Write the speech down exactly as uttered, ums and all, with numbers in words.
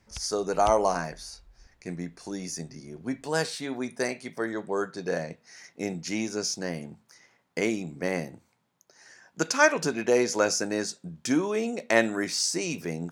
so that our lives can be pleasing to you. We bless you. We thank you for your word today. In Jesus' name, amen. The title to today's lesson is Doing and Receiving